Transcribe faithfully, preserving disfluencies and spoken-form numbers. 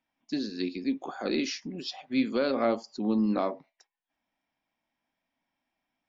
Tezdeg deg uḥric n useḥbiber ɣef twennaḍt.